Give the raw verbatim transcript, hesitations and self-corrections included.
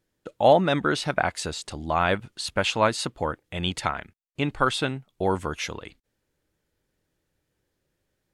All members have access to live, specialized support anytime, in person or virtually.